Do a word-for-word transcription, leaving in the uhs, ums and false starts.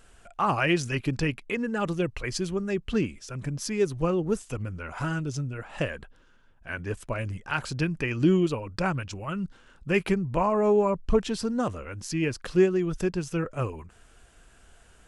Eyes they can take in and out of their places when they please, and can see as well with them in their hand as in their head. And if by any accident they lose or damage one, they can borrow or purchase another, and see as clearly with it as their own.